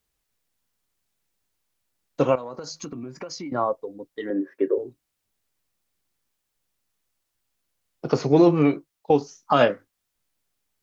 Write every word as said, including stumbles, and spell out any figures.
だから私ちょっと難しいなと思ってるんですけど、なんかそこの部分、こう、はい。